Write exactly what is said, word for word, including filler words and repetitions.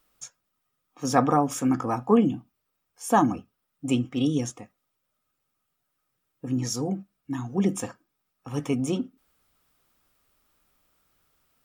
взобрался на колокольню в самый день переезда. Внизу, на улицах, в этот день